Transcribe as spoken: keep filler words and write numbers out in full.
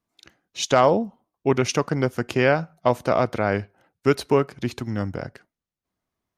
Stau oder stockender Verkehr auf der A drei, Würzburg Richtung Nürnberg.